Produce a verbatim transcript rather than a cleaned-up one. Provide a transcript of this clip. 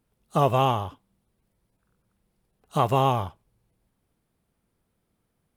עבר, עבר.